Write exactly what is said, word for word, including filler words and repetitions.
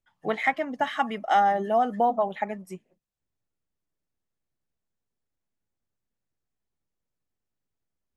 والحاكم بتاعها بيبقى اللي هو البابا والحاجات دي.